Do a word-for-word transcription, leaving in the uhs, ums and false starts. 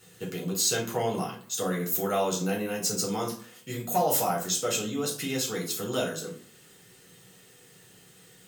Shipping with SendPro Online. Starting at four dollars and ninety-nine cents a month, you can qualify for special U S P S rates for letters of